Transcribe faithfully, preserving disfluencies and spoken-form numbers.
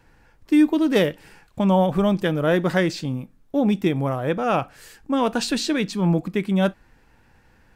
ということで、このフロンティアのライブ配信を見てもらえば、まあ私としては一番目的にあって、